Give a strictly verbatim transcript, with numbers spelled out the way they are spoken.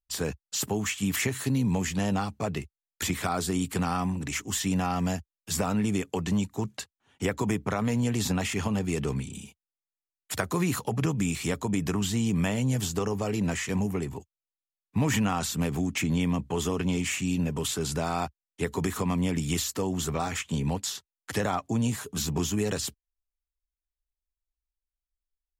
se spouští všechny možné nápady. Přicházejí k nám, když usínáme, zdánlivě odnikud, jako by pramenili z našeho nevědomí. V takových obdobích jakoby druzí méně vzdorovali našemu vlivu. Možná jsme vůči nim pozornější, nebo se zdá, jako bychom měli jistou zvláštní moc, která u nich vzbuzuje respekt.